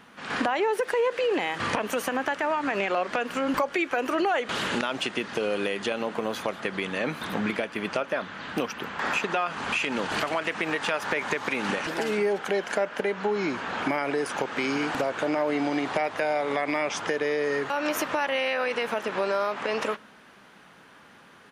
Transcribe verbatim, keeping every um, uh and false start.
Da, eu zic că e bine. Pentru sănătatea oamenilor, pentru copii, pentru noi. N-am citit legea, nu o cunosc foarte bine. Obligativitatea? Nu știu. Și da, și nu. Acum depinde ce aspecte prinde. Eu cred că ar trebui, mai ales copiii, dacă n-au imunitatea la naștere. Mi se pare o idee foarte bună pentru